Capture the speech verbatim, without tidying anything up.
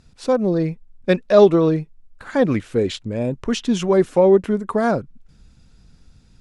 Suddenly, an elderly, kindly-faced man pushed his way forward through the crowd.